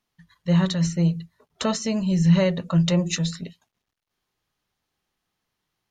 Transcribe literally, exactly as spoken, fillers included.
the Hatter said, tossing his head contemptuously.